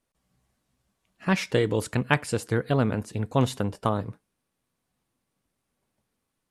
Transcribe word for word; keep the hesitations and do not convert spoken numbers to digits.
Hash tables can access their elements in constant time.